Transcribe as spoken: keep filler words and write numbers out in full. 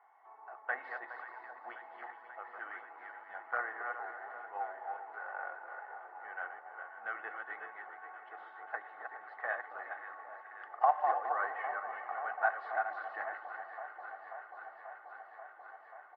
a basic week of doing you know, very little involved, uh, you know, no lifting, just taking things carefully. After the operation, I went back to San Francisco.